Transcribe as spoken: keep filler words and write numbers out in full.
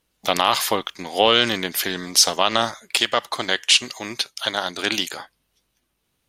Danach folgten Rollen in den Filmen "Savannah", "Kebab Connection" und "Eine andere Liga".